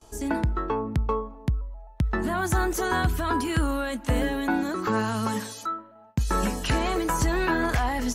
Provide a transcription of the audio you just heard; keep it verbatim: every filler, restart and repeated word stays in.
That was until I found you right there in the crowd.